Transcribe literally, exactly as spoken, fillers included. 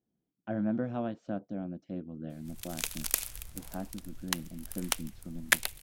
I remember how I sat there on the table there in the blackness, with patches of green and crimson swimming